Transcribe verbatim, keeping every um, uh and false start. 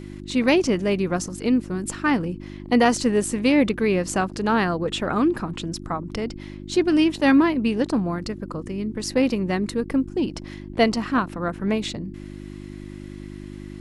She rated Lady Russell's influence highly, and as to the severe degree of self-denial which her own conscience prompted, she believed there might be little more difficulty in persuading them to a complete than to half a reformation.